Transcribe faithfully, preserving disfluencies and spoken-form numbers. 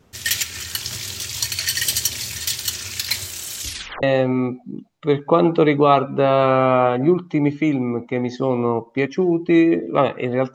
Ehm, per quanto riguarda gli ultimi film che mi sono piaciuti, vabbè, in realtà